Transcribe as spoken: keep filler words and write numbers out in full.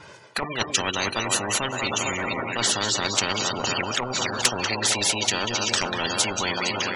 今日在禮賓府分別與湖北省省長胡曉東、重慶市市長同梁志偉會面。